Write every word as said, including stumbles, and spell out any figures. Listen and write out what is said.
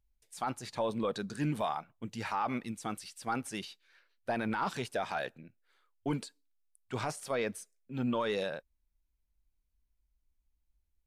zwanzigtausend Leute drin waren und die haben in zwanzig zwanzig deine Nachricht erhalten und du hast zwar jetzt eine neue